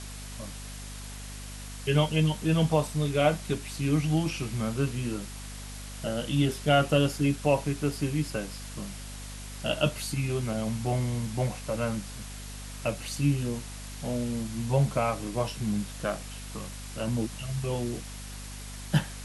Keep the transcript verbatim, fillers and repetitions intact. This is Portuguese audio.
Pronto. Eu não, eu não, eu não posso negar que aprecio os luxos, não é, da vida. Ah, e esse cara estar a ser hipócrita se eu dissesse. Pronto. Ah, aprecio, não é, um bom, bom restaurante, aprecio um bom carro, eu gosto muito de carros. Pronto. É o meu, é o meu-